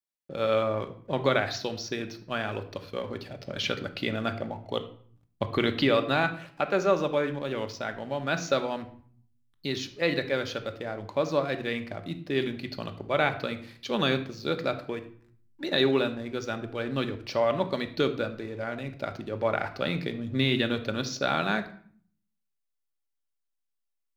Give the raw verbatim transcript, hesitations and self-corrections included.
Ö, a garázs szomszéd ajánlotta föl, hogy hát ha esetleg kéne nekem, akkor, akkor ő kiadná. Hát ez az a baj, hogy Magyarországon van, messze van, és egyre kevesebbet járunk haza, egyre inkább itt élünk, itt vannak a barátaink, és onnan jött az ötlet, hogy milyen jó lenne igazándiból egy nagyobb csarnok, amit többen bérelnénk, tehát ugye a barátaink, egy négyen, öten összeállnák,